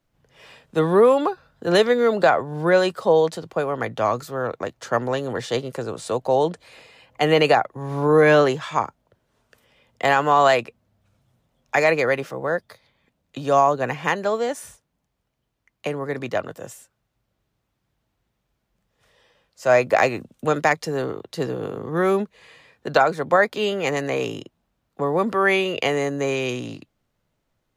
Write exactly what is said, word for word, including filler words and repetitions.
The room, the living room got really cold to the point where my dogs were like trembling and were shaking because it was so cold. And then it got really hot. And I'm all like, I got to get ready for work. Y'all going to handle this. And we're going to be done with this. So I, I went back to the to the room. The dogs were barking. And then they were whimpering. And then they